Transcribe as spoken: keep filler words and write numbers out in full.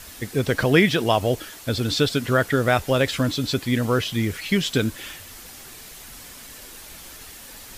at the collegiate level as an assistant director of athletics, for instance, at the University of Houston.